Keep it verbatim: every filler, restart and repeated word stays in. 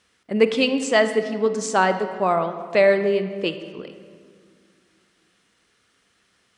And the king says that he will decide the quarrel fairly and faithfully.